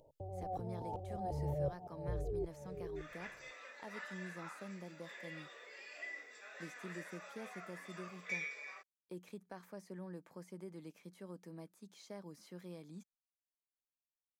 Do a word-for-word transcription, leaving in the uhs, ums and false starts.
Sa première lecture ne se fera qu'en mars mille neuf cent quarante-quatre, avec une mise en scène d'Albert Camus. Le style de cette pièce est assez déroutant. Écrite parfois selon le procédé de l'écriture automatique cher aux surréalistes,